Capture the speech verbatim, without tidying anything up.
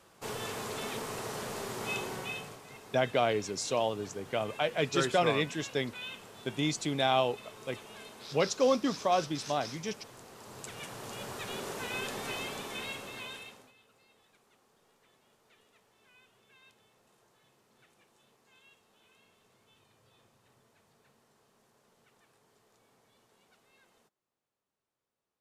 That guy is as solid as they come. I, I just Very found strong. it interesting that these two now, like, what's going through Crosby's mind? You just...